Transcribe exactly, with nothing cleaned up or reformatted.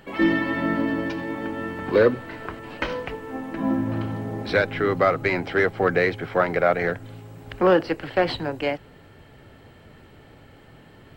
Lib? Is that true about it being three or four days before I can get out of here? Well, it's a professional guess.